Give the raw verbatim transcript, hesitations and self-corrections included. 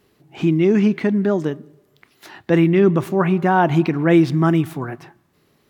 He knew he couldn't build it, but he knew before he died he could raise money for it.